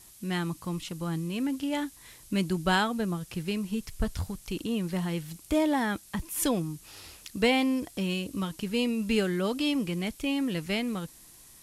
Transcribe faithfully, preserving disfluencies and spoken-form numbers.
מהמקום שבו אני מגיעה, מדובר במרכיבים התפתחותיים, וההבדל העצום בין אה, מרכיבים ביולוגיים, גנטיים, לבין מרכיבים